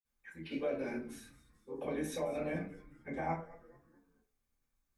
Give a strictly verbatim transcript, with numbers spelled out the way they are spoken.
Aqui guardados. Eu coleciono, né? Pegar.